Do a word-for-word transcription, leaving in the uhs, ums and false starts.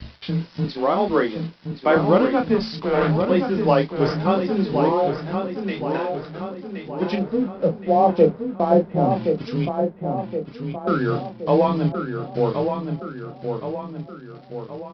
Since Ronald Reagan, by running up his score in places like Wisconsin's rural Wisconsin State, which includes a swath of five counties between five counties between along the border, along the border, along the border, along